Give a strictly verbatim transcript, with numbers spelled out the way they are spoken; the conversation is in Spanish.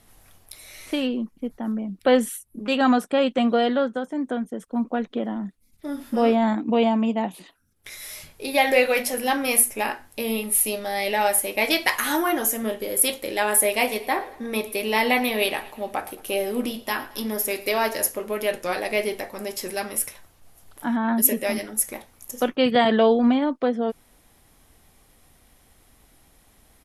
Sí, sí, también. Pues digamos que ahí tengo de los dos, entonces con cualquiera voy a, voy a mirar. Y ya luego echas la mezcla encima de la base de galleta. Ah, bueno, se me olvidó decirte, la base de galleta, métela a la nevera como para que quede durita y no se te vaya a espolvorear toda la galleta cuando eches la mezcla. No Ajá, se sí, te vayan a también. mezclar. Entonces, Porque ya lo húmedo, pues